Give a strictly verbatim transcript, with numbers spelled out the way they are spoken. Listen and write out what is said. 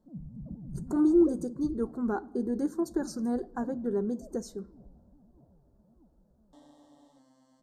Il combine des techniques de combat et de défense personnelle avec de la méditation.